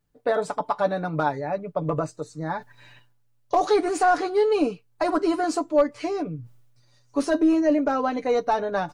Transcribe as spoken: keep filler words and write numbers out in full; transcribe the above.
pero sa kapakanan ng bayan, yung pambabastos niya, okay din sa akin yun eh. I would even support him. Kung sabihin halimbawa ni Cayetano na,